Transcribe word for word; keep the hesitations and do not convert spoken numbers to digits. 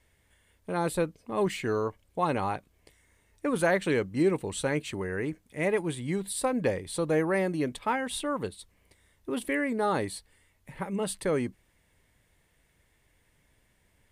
And I said, oh, sure, why not? It was actually a beautiful sanctuary, and it was Youth Sunday, so they ran the entire service. It was very nice. I must tell you,